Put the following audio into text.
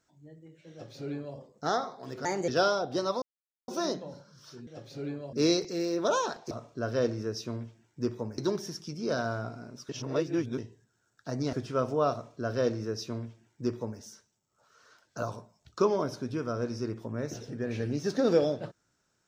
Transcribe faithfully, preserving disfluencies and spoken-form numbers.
Il y a des choses à Absolument. Hein, on est quand même déjà bien avancé. Absolument. Et, et voilà, la réalisation des promesses. Et donc, c'est ce qu'il dit à ce que je que tu vas voir la réalisation des promesses. Alors, comment est-ce que Dieu va réaliser les promesses? Eh bien, les amis, c'est ce que nous verrons